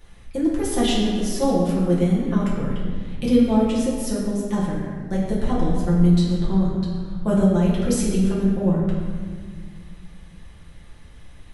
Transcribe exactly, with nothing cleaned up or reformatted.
In the procession of the soul from within outward, it enlarges its circles ever, like the pebble thrown into the pond, or the light proceeding from an orb.